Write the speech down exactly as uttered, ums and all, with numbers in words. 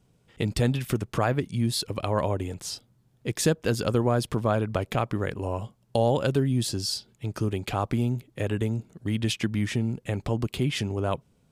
intended for the private use of our audience. Except as otherwise provided by copyright law, all other uses, including copying, editing, redistribution, and publication without